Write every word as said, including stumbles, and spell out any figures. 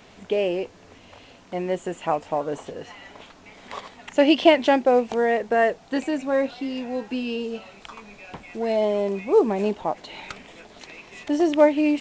gate, and this is how tall this is. So he can't jump over it, but this is where he will be when, whoo, my knee popped. This is where he